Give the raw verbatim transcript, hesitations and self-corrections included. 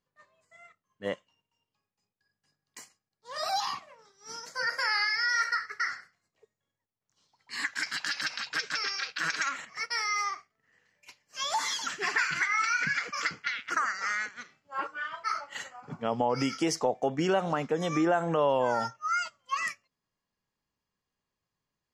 Dek. Nggak mau dikis, Koko bilang, Michaelnya bilang dong.